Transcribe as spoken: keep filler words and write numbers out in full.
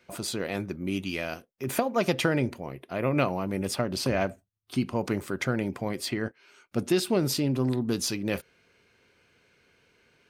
officer and the media. It felt like a turning point. I don't know. I mean, it's hard to say. I keep hoping for turning points here, but this one seemed a little bit significant.